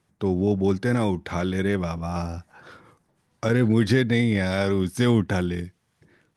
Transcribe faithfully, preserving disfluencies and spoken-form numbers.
तो वो बोलते ना, उठा ले रे बाबा। अरे मुझे नहीं यार, उसे उठा ले।